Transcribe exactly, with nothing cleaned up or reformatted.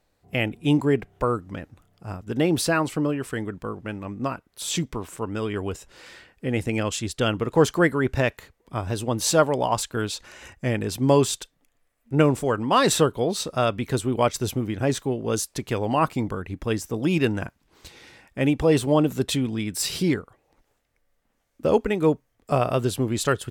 and Ingrid Bergman. Uh, the name sounds familiar for Ingrid Bergman. I'm not super familiar with anything else she's done. But of course, Gregory Peck uh, has won several Oscars and is most known for in my circles, uh, because we watched this movie in high school, was To Kill a Mockingbird. He plays the lead in that. And he plays one of the two leads here. The opening op- uh, of this movie starts with